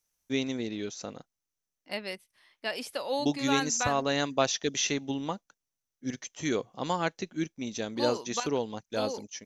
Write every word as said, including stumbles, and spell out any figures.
güveni veriyor sana. Evet. Ya işte o Bu güveni güven ben sağlayan başka bir şey bulmak ürkütüyor. Ama artık ürkmeyeceğim. Biraz bu cesur bak olmak lazım bu çünkü.